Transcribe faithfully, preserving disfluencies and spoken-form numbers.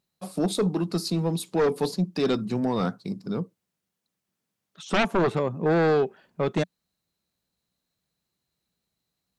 força bruta, assim, vamos supor, a força inteira de um monarca, entendeu? Só a força, ou eu tenho